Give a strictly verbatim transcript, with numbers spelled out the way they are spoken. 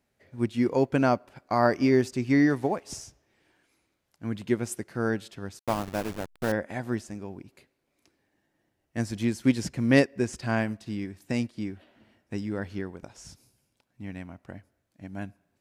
Would you open up our ears to hear your voice? And would you give us the courage to respond? That is our prayer every single week. And so, Jesus, we just commit this time to you. Thank you that you are here with us. In your name I pray. Amen.